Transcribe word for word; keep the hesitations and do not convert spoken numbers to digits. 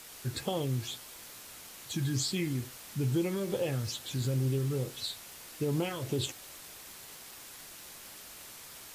their tongues to deceive. The venom of asps is under their lips. Their mouth is